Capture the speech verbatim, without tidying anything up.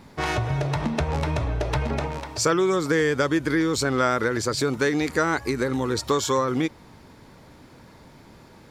Saludos de David Ríos en la realización técnica y del molestoso al micro.